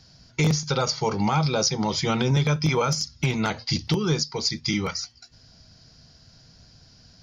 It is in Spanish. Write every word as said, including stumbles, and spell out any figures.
es transformar las emociones negativas en actitudes positivas.